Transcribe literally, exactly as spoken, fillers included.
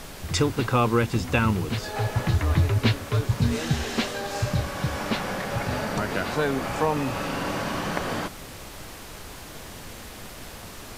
Tilt the carburetors downwards. Okay. So from